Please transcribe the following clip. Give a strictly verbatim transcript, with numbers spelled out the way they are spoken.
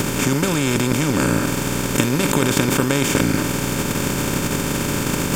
humiliating humor, iniquitous information.